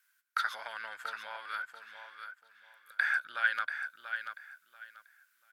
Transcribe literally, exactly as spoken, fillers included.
Kanske ha någon form av line-up, line-up, line-up.